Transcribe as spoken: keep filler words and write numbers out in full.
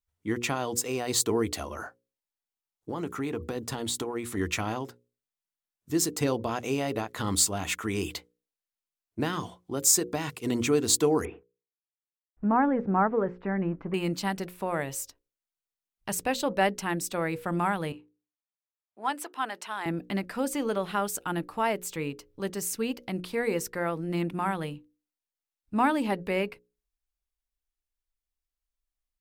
your child's A I storyteller. Want to create a bedtime story for your child? Visit talebot A I dot com slash create. Now, let's sit back and enjoy the story. Marley's Marvelous Journey to the Enchanted Forest. A special bedtime story for Marley. Once upon a time, in a cozy little house on a quiet street, lived a sweet and curious girl named Marley. Marley had big,